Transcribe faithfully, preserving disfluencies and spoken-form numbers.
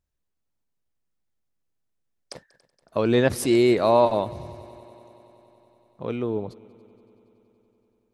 اقول لنفسي ايه؟ اه، اقول له